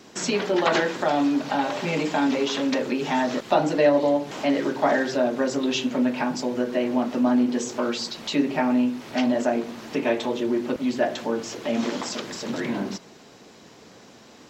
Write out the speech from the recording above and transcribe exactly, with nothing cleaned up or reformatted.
Received the letter from uh, Community Foundation that we had funds available, and it requires a resolution from the council that they want the money dispersed to the county. And as I think I told you, we put use that towards ambulance service agreements.